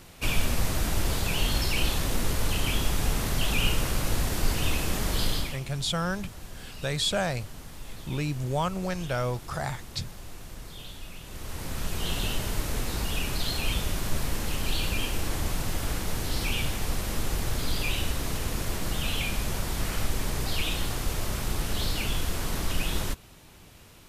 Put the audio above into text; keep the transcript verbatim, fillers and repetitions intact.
And concerned, they say, leave one window cracked.